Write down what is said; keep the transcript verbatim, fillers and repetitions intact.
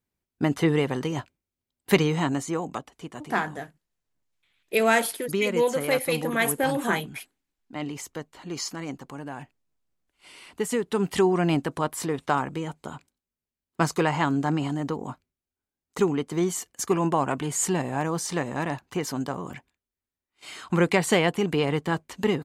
Men tur är väl det. För det är ju hennes jobb att titta till. Eu acho que o segundo foi feito mais pelo hype. Men Lisbeth lyssnar inte på det där. Dessutom tror hon inte på att sluta arbeta. Vad skulle hända med henne då? Troligtvis skulle hon bara bli slöare och slöare tills hon dör. Hon brukar säga till Berit att bruk